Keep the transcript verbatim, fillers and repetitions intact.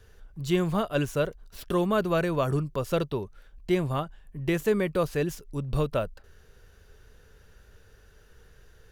जेव्हा अल्सर स्ट्रोमाद्वारे वाढून पसरतो तेव्हा डेसेमेटॉसेल्स उद्भवतात.